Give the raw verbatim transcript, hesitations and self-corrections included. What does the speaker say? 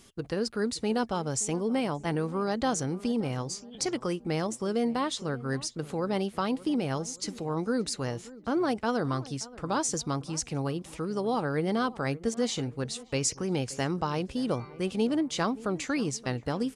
with those groups made up of a single male and over a dozen females. Typically, males live in bachelor groups before many find females to form groups with. Unlike other monkeys, proboscis monkeys can wade through the water in an upright position, which basically makes them bipedal. They can even jump from trees and belly